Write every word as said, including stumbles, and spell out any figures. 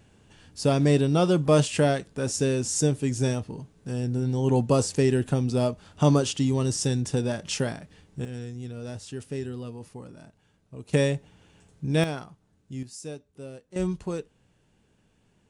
So I made another bus track that says synth example, and then the little bus fader comes up. How much do you want to send to that track? And you know, that's your fader level for that. Okay. Now you've set the input